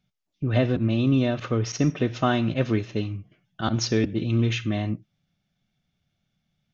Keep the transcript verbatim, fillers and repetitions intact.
You have a mania for simplifying everything, answered the Englishman.